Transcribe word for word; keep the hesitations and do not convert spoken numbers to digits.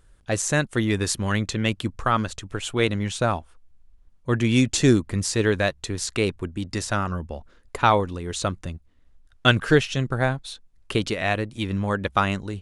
I sent for you this morning to make you promise to persuade him yourself. Or do you too consider that to escape would be dishonorable, cowardly, or something unchristian, perhaps?" Katya added, even more defiantly.